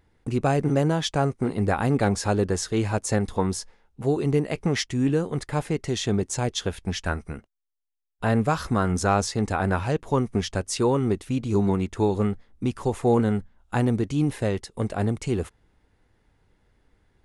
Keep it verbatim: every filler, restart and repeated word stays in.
Die beiden Männer standen in der Eingangshalle des Reha-Zentrums, wo in den Ecken Stühle und Kaffeetische mit Zeitschriften standen. Ein Wachmann saß hinter einer halbrunden Station mit Videomonitoren, Mikrofonen, einem Bedienfeld und einem Telefon.